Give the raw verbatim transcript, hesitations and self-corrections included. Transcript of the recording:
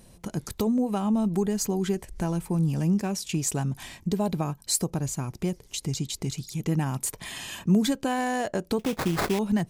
K tomu vám bude sloužit telefonní linka s číslem dva dva jedna pět pět čtyři čtyři jedna jedna. Můžete toto číslo hned